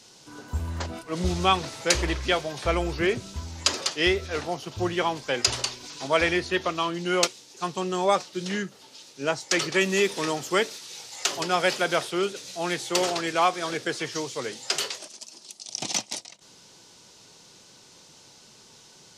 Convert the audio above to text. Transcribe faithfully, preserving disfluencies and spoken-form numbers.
Le mouvement fait que les pierres vont s'allonger et elles vont se polir entre elles. On va les laisser pendant une heure. Quand on aura obtenu l'aspect grainé que l'on souhaite, on arrête la berceuse, on les sort, on les lave et on les fait sécher au soleil.